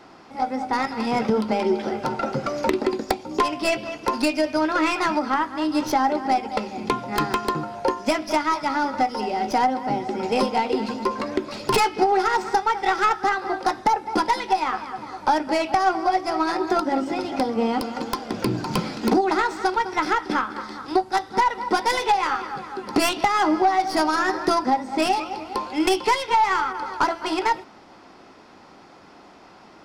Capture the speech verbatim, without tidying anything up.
कब्रिस्तान में है दो पैर ऊपर। इनके ये जो दोनों हैं ना वो हाथ नहीं, ये चारों पैर के हैं। हाँ, जब चाहा जहाँ उतर लिया चारों पैर से। रेलगाड़ी के बूढ़ा समझ रहा था मुकद्दर बदल गया, और बेटा हुआ जवान तो घर से निकल गया। बूढ़ा समझ रहा था मुकद्दर बदल गया, बेटा हुआ जवान तो घर से निकल गया। और मेहनत